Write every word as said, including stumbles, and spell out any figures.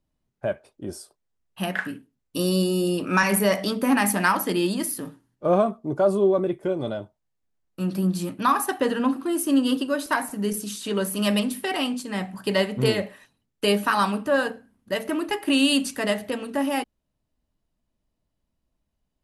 Rap, isso. Rap. E, mas é internacional, seria isso? Aham, no caso americano, né? Entendi. Nossa, Pedro, eu nunca conheci ninguém que gostasse desse estilo assim. É bem diferente, né? Porque deve Uhum. ter, ter falar muita, deve ter muita crítica, deve ter muita